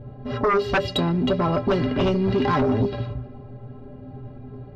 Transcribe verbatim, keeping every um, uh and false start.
for system development in the island.